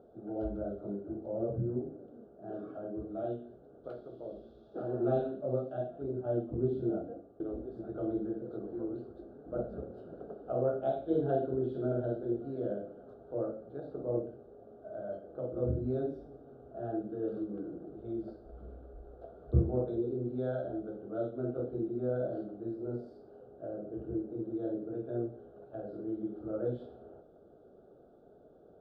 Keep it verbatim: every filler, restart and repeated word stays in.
warm welcome to all of you. And I would like, first of all, I would like our acting High Commissioner, you know, it's becoming a little confused, but our acting High Commissioner has been here for just about a couple of years, and um, he's promoting India and the development of India, and the business uh, between India and Britain has really flourished.